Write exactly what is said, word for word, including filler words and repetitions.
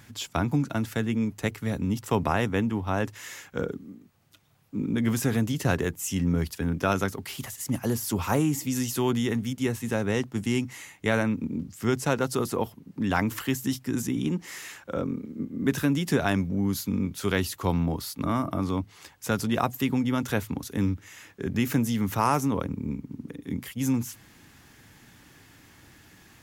schwankungsanfälligen Tech-Werten nicht vorbei, wenn du halt äh, eine gewisse Rendite halt erzielen möchtest. Wenn du da sagst, okay, das ist mir alles zu heiß, wie sich so die Nvidias dieser Welt bewegen, ja, dann wird es halt dazu, dass du auch langfristig gesehen ähm, mit Renditeeinbußen zurechtkommen musst. Ne? Also ist halt so die Abwägung, die man treffen muss. In äh, defensiven Phasen oder in, in Krisen